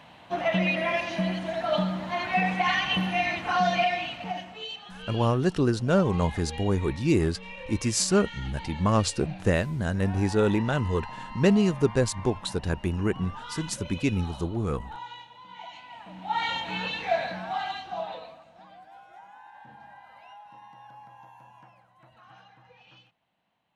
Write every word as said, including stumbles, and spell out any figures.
And while little is known of his boyhood years, it is certain that he'd mastered then and in his early manhood many of the best books that had been written since the beginning of the world.